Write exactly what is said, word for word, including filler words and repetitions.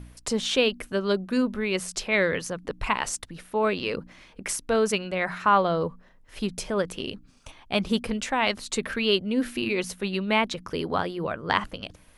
to shake the lugubrious terrors of the past before you, exposing their hollow futility. And he contrives to create new fears for you magically while you are laughing at